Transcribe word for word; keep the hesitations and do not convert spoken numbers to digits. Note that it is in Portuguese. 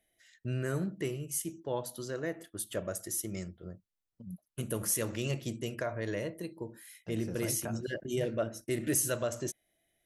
não tem-se postos elétricos de abastecimento, né? Então, se alguém aqui tem carro elétrico, Tem que ele ser só em precisa casa. ir, aba- ele precisa abastecer